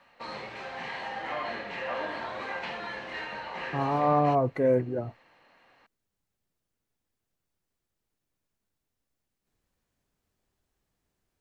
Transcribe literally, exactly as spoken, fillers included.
Ah, ok, ya.